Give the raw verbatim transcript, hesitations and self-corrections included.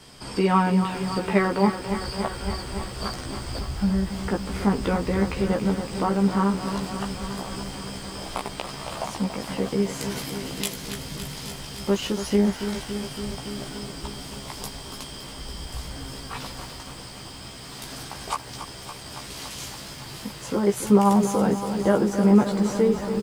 beyond repairable. Got the front door barricaded in the bottom half. Let's make it through these bushes here. It's really small, so I doubt there's going to be much to see.